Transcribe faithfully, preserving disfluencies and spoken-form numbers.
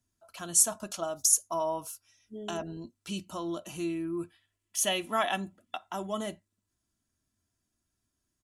kind of supper clubs of mm. um, people who say, right, I'm, I want to